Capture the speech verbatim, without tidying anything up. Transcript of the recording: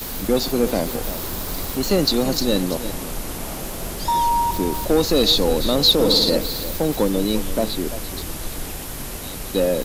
秒速で逮捕。にせんじゅうはちねんの厚生省南昌市で香港の人気歌手で